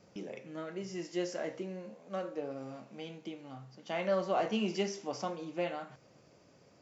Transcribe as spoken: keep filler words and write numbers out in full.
nowadays is just I think not the main team lah so China also I think is just for some event ah